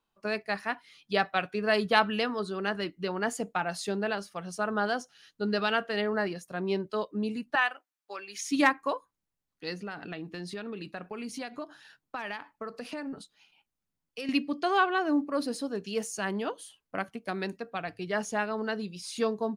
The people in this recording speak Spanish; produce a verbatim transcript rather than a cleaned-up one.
de caja y a partir de ahí ya hablemos de una, de, de una separación de las Fuerzas Armadas donde van a tener un adiestramiento militar, policíaco, que es la, la intención militar policíaco, para protegernos. El diputado habla de un proceso de diez años prácticamente para que ya se haga una división completa